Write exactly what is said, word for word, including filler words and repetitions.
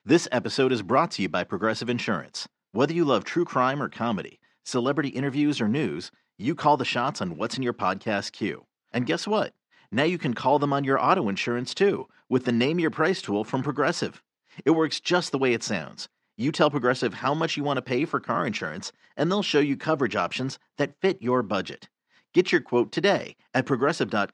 This episode is brought to you by Progressive Insurance. Whether you love true crime or comedy, celebrity interviews or news, you call the shots on what's in your podcast queue. And guess what? Now you can call them on your auto insurance too with the Name Your Price tool from Progressive. It works just the way it sounds. You tell Progressive how much you want to pay for car insurance, and they'll show you coverage options that fit your budget. Get your quote today at progressive dot